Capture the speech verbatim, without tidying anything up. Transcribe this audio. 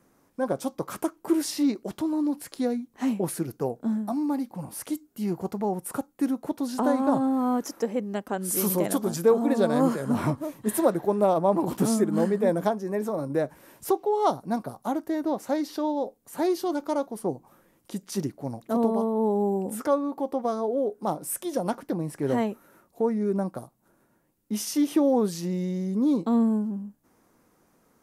なんかちょっと堅苦しい大人の付き合いをすると、はいうん、あんまりこの好きっていう言葉を使ってること自体があちょっと変な感じみたいな、そうそうちょっと時代遅れじゃないみたいないつまでこんなままことしてるのみたいな感じになりそうなんで、そこはなんかある程度最初最初だからこそきっちりこの言葉使う言葉を、まあ、好きじゃなくてもいいんですけど、はい、こういうなんか意思表示に、うん